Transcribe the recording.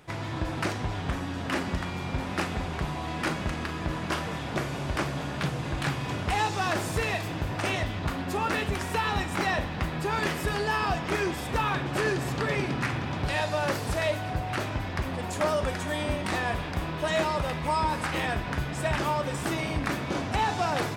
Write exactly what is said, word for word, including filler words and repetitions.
Play all the parts and set all the scene. Ever